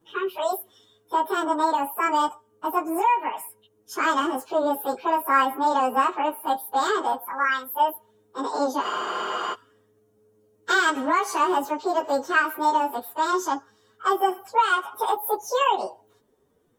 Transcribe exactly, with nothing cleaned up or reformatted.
countries to attend a NATO summit as observers. China has previously criticized NATO's efforts to expand its alliances in Asia. And Russia has repeatedly cast NATO's expansion as a threat to its security.